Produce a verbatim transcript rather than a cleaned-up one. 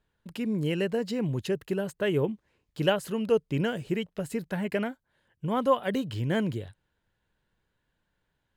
ᱠᱤᱢ ᱧᱮᱞ ᱮᱫᱟ ᱡᱮ ᱢᱩᱪᱟᱹᱫ ᱠᱞᱟᱥ ᱛᱟᱭᱚᱢ ᱠᱞᱟᱥᱨᱩᱢ ᱫᱚ ᱛᱤᱱᱟᱹᱜ ᱦᱤᱨᱤᱡ ᱯᱟᱹᱥᱤᱨ ᱛᱟᱦᱮᱸ ᱠᱟᱱᱟ ? ᱱᱚᱶᱟ ᱫᱚ ᱟᱹᱰᱤ ᱜᱷᱤᱱᱟᱱ ᱜᱮᱭᱟ ᱾